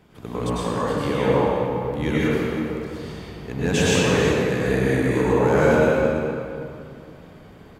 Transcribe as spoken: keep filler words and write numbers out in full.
for the most part, heal beautifully. Initially, they were red,